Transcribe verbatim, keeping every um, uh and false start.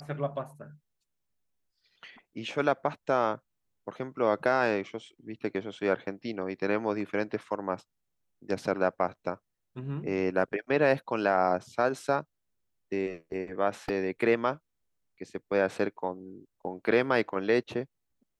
hacer la pasta? Y yo la pasta, por ejemplo, acá, eh, yo, s- viste que yo soy argentino y tenemos diferentes formas de hacer la pasta. Ujú. Eh, la primera es con la salsa de, de base de crema, que se puede hacer con, con crema y con leche.